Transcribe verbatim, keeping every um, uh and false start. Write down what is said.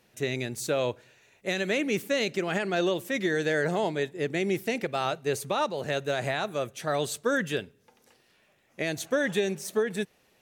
And so, and it made me think, you know, I had my little figure there at home. It, it made me think about this bobblehead that I have of Charles Spurgeon. And Spurgeon, Spurgeon,